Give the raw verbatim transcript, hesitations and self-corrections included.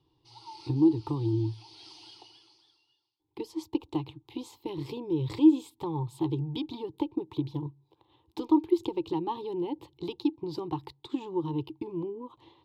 Le mot de Corinne. Que ce spectacle puisse faire rimer résistance avec bibliothèque me plaît bien. D'autant plus qu'avec la marionnette, l'équipe nous embarque toujours avec humour